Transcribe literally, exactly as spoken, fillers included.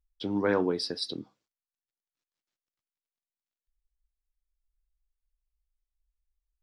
railway system.